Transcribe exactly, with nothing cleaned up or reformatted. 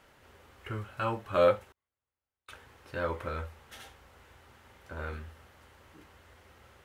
to help her, to help her um,